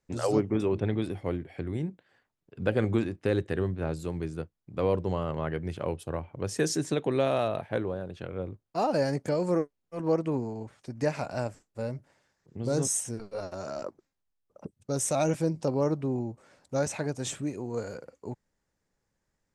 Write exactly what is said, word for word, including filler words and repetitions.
من اول بالظبط. جزء وتاني جزء حل... حلوين. ده كان الجزء التالت تقريبا بتاع الزومبيز ده ده برضه ما ما عجبنيش قوي بصراحه، بس هي السلسله كلها حلوه يعني شغاله. اه يعني كاوفر برضو بتديها حقها، فاهم. بالظبط. بس آه، بس عارف انت برضو لو عايز حاجة تشويق و...